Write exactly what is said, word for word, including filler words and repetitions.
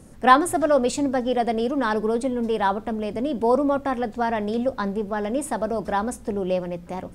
గ్రామసభలో machine Bhagiratha నీరు నాలుగు రోజుల నుండి రావటం లేదని బోరు మోటార్ల ద్వారా నీళ్లు అందివ్వాలని సభలో గ్రామస్తులు లేవనెత్తారు.